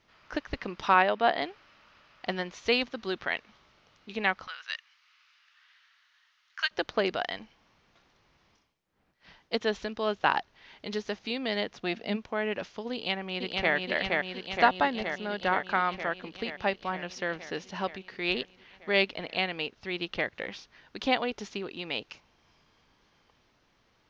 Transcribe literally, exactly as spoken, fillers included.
Click the Compile button, and then save the blueprint. You can now close it. Click the Play button. It's as simple as that. In just a few minutes, we've imported a fully animated, animated character. Animated, animated, Stop by Mixamo dot com for our complete pipeline of services to help you create, rig, and animate three D characters. We can't wait to see what you make.